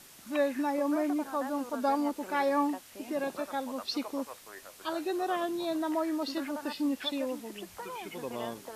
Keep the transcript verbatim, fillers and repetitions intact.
ze znajomymi chodzą po domu, pukają cukiereczek albo psikus. Ale generalnie na moim osiedlu to się nie przyjęło w ogóle.